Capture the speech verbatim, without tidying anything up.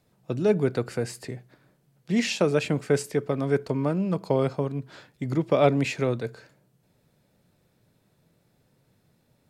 Odległe to kwestie. Bliższa zaś kwestia, panowie, to Menno Koehorn i grupa Armii Środek.